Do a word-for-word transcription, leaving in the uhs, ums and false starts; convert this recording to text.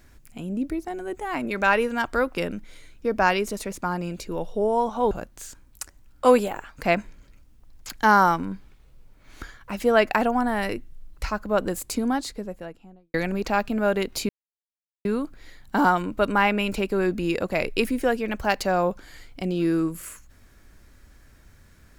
ninety percent of the time, your body's not broken. Your body's just responding to a whole host. Oh, yeah. Okay. Um, I feel like I don't want to talk about this too much because I feel like, Hannah, you're going to be talking about it too. Um, but my main takeaway would be, okay, if you feel like you're in a plateau and you've